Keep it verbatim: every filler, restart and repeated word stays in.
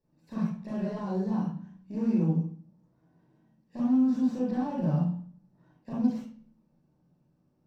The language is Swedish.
Fattar väl alla? Jo, jo. Ja, men så sådär då. Ja, men